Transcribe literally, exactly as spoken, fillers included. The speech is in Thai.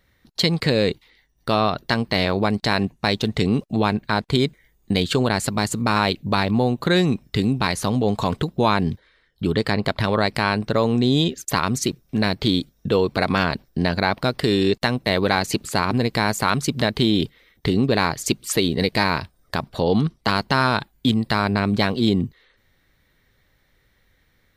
เช่นเคยก็ตั้งแต่วันจันทร์ไปจนถึงวันอาทิตย์ในช่วงเวลาสบายๆบ่ายโมงครึ่งถึงบ่ายสองโมงของทุกวันอยู่ด้วยกันกับทางรายการตรงนี้สามสิบนาทีโดยประมาณนะครับก็คือตั้งแต่เวลา สิบสามนาฬิกาสามสิบนาทีถึงเวลา สิบสี่นาฬิกากับผมตาต้าอินตานามยางอิน